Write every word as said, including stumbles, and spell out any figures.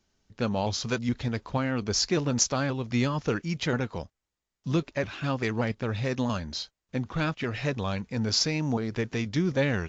them all so that you can acquire the skill and style of the author each article. Look at how they write their headlines, and craft your headline in the same way that they do theirs.